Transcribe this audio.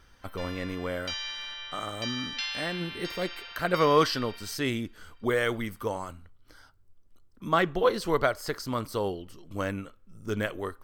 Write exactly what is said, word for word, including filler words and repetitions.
not going anywhere. Um, and it's like kind of emotional to see where we've gone. My boys were about six months old when the network